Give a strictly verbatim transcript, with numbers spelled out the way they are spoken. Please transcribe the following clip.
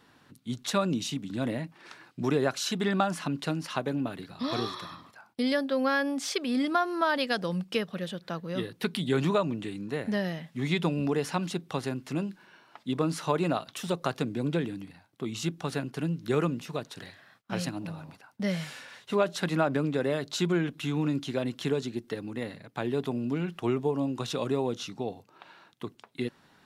이천이십이 년에 무려 약 십일만 삼천사백 마리가 버려졌다고 합니다. 일 년 동안 십일만 마리가 넘게 버려졌다고요? 예, 특히 연휴가 문제인데 네. 유기동물의 삼십 퍼센트는 이번 설이나 추석 같은 명절 연휴에 또 이십 퍼센트는 여름 휴가철에 발생한다고 아이고. 합니다. 네. 휴가철이나 명절에 집을 비우는 기간이 길어지기 때문에 반려동물 돌보는 것이 어려워지고 또